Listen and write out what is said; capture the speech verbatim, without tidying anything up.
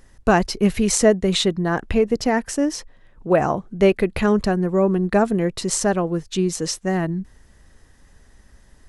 But if he said they should not pay the taxes, well, they could count on the Roman governor to settle with Jesus then.